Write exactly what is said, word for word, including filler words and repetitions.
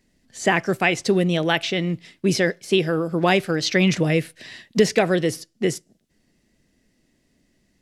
sacrificed to win the election. We see her her wife, her estranged wife, discover this this